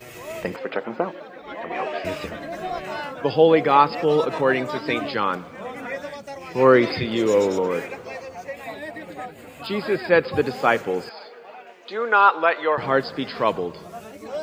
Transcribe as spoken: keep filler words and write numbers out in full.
Thanks for checking us out, and we hope to see you soon. The Holy Gospel according to Saint John. Glory to you, O Lord. Jesus said to the disciples, "Do not let your hearts be troubled.